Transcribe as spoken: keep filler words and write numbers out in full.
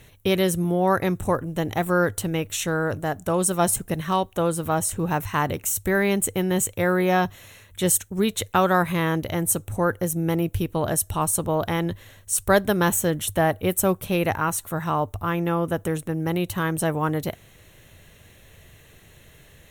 It is more important than ever to make sure that those of us who can help, those of us who have had experience in this area, just reach out our hand and support as many people as possible and spread the message that it's okay to ask for help. I know that there's been many times I've wanted to